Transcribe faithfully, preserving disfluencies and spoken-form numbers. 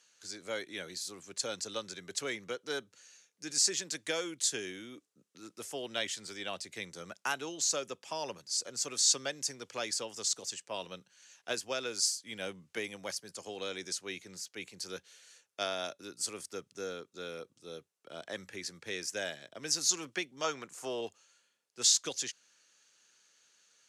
because it very, you know, he's sort of returned to London in between. But the the decision to go to the, the four nations of the United Kingdom and also the parliaments and sort of cementing the place of the Scottish Parliament, as well as, you know, being in Westminster Hall early this week and speaking to the, uh, the sort of the the the, the uh, M Ps and peers there. I mean, it's a sort of big moment for the Scottish.